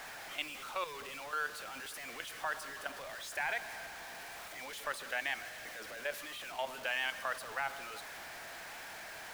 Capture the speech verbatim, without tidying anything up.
any code in order to understand which parts of your template are static and which parts are dynamic, because by definition, all the dynamic parts are wrapped in those